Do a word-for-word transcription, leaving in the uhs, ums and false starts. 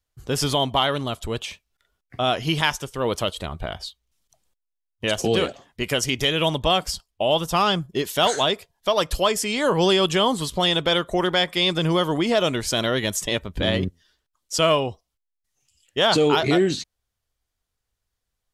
This is on Byron Leftwich. Uh, he has to throw a touchdown pass. He has to do it because he did it on the Bucs all the time. It felt like felt like twice a year Julio Jones was playing a better quarterback game than whoever we had under center against Tampa Bay. Mm-hmm. So, yeah. So I, here's